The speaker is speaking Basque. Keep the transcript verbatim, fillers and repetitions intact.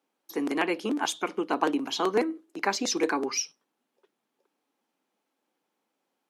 Denarekin aspertuta baldin bazaude, ikasi zure kabuz.